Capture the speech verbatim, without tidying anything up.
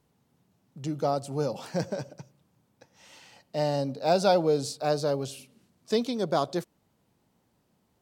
do God's will. And as I was as I was thinking about different